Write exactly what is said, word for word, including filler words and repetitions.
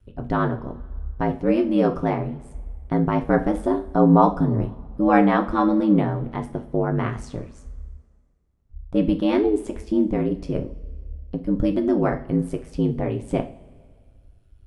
of Donegal, by three of the O'Clerys, and by Ferfisa o Mulconry, who are now commonly known as the Four Masters. They began in sixteen thirty-two and completed the work in sixteen thirty-six.